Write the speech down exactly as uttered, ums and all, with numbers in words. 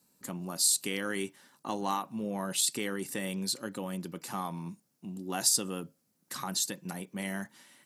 become less scary. A lot more scary things are going to become less of a constant nightmare.